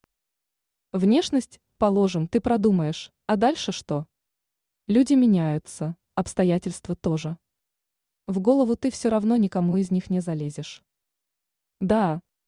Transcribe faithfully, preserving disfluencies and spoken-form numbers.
Внешность, положим, ты продумаешь, а дальше что? Люди меняются, обстоятельства тоже. В голову ты все равно никому из них не залезешь. Да,